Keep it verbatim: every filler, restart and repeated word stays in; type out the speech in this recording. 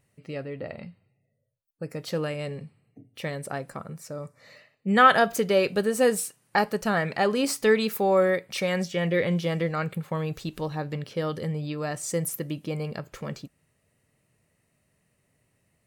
the other day, like a Chilean trans icon. So not up to date, but this says at the time, at least thirty-four transgender and gender nonconforming people have been killed in the U S since the beginning of twenty.